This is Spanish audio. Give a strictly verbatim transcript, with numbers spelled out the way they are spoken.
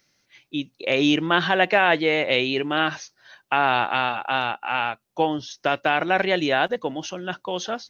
y, e ir más a la calle, e ir más a, a, a, a constatar la realidad de cómo son las cosas